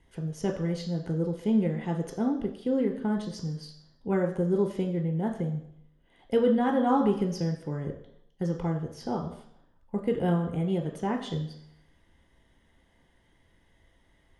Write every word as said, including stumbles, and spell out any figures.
from the separation of the little finger, have its own peculiar consciousness, whereof the little finger knew nothing, it would not at all be concerned for it as a part of itself, or could own any of its actions.